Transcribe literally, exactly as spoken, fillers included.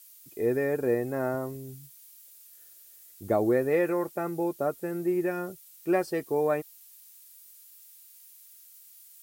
ederrena. Gau eder hortan botatzen dira klaseko hain